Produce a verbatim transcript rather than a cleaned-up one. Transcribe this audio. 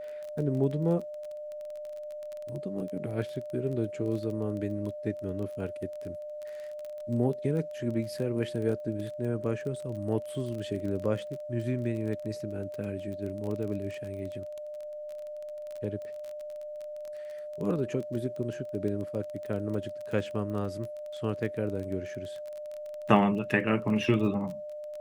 Hani moduma moduma göre açtıklarım da çoğu zaman beni mutlu etmiyor, onu fark ettim. Mod genel çünkü bilgisayar başına veyahut da müzik dinlemeye başlıyorsam modsuz bir şekilde başlayıp müziğin beni yönetmesini ben tercih ediyorum. Orada bile üşengecim. Garip. Bu arada çok müzik konuştuk da benim ufak bir karnım acıktı. Kaçmam lazım. Sonra tekrardan görüşürüz. Tamamdır. Tekrar konuşuruz o zaman.